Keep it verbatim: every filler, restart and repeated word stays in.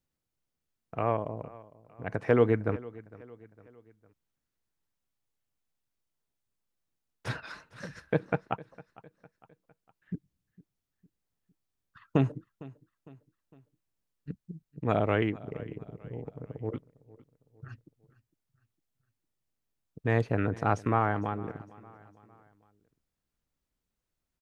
اه اه، كانت حلوه جدا. لا رهيب يعني. و- و- ماشي، انا هسمعه يا معلم.